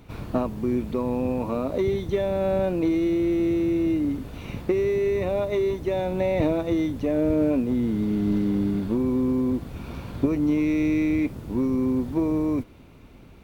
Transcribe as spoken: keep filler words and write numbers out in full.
Abudon haijani, eh haijani haijani, bu bunyi bu bu.